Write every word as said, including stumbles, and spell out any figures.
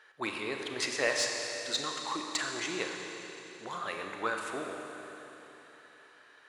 We hear that Missus S does not quit Tangier. Why and wherefore?